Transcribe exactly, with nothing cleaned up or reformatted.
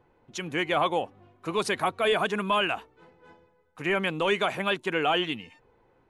쯤 되게 하고 그것에 가까이 하지는 말라. 그리하면 너희가 행할 길을 알리니